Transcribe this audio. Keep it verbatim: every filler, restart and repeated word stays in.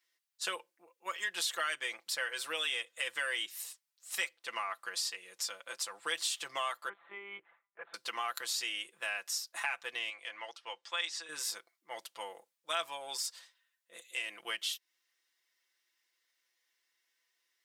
So what you're describing, Sarah, is really a, a very th- thick democracy. It's a it's a rich democracy. It's a democracy that's happening in multiple places, at multiple levels, in which